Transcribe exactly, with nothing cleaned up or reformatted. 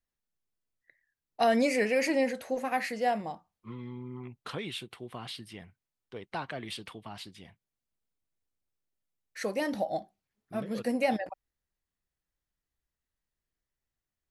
呃，你指这个事情是突发事件吗？嗯，可以是突发事件，对，大概率是突发事件。手电筒啊，不是没有，跟电没关